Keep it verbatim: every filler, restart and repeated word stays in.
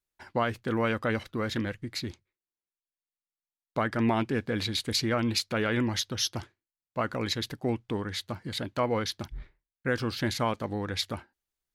vaihtelua, joka johtuu esimerkiksi paikan maantieteellisestä sijainnista ja ilmastosta, paikallisesta kulttuurista ja sen tavoista, resurssien saatavuudesta